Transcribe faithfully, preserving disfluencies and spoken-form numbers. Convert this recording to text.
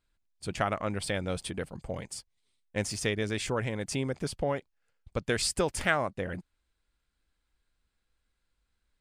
So try to understand those two different points. N C State is a shorthanded team at this point, but there's still talent there.